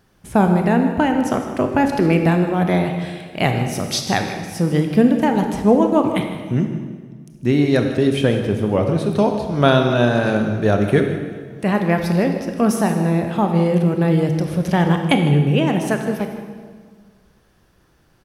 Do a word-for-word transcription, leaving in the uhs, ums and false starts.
förmiddagen på en sort och på eftermiddagen var det en sorts tävling. Så vi kunde tävla två gånger. Mm. Det hjälpte i och för sig inte för vårt resultat, men eh, vi hade kul. Det hade vi absolut. Och sen eh, har vi då nöjet att få träna ännu mer så att vi faktiskt